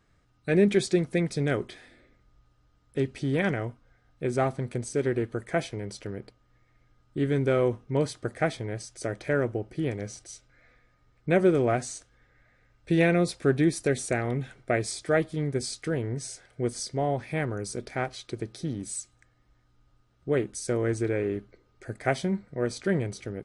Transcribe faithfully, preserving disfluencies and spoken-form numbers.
An interesting thing to note: a piano is often considered a percussion instrument. Even though most percussionists are terrible pianists, nevertheless, pianos produce their sound by striking the strings with small hammers attached to the keys. Wait, so is it a percussion or a string instrument?